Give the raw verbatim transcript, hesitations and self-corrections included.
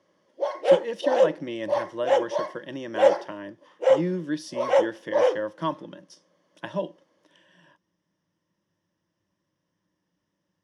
So if you're like me and have led worship for any amount of time, you've received your fair share of compliments. I hope.